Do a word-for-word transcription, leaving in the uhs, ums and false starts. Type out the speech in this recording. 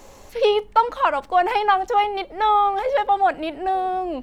พี่ต้องขอรบกวนให้น้องช่วยนิดนึงให้ช่วยโปรโมทนิดนึง